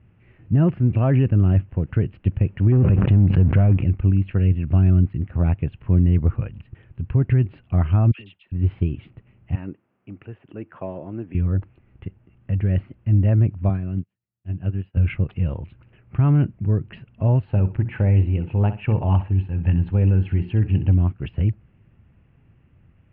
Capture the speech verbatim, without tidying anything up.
Nelson's larger-than-life portraits depict real victims of drug and police-related violence in Caracas' poor neighborhoods. The portraits are homage to the deceased and implicitly call on the viewer to address endemic violence and other social ills. Prominent works also portray the intellectual authors of Venezuela's resurgent democracy,